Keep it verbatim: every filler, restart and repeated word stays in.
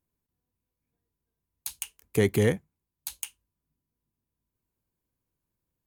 ¿Qué qué?